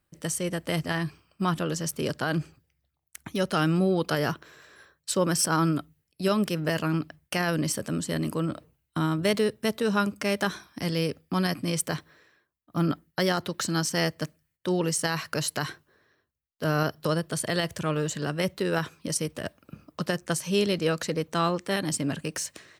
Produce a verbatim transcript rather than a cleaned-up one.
että siitä tehdään mahdollisesti jotain, jotain muuta. Ja Suomessa on jonkin verran käynnissä tämmöisiä niin kuin vety, vetyhankkeita, eli monet niistä on ajatuksena se, että tuulisähköstä tuotettaisiin elektrolyysillä vetyä ja sitten otettaisiin hiilidioksidi talteen esimerkiksi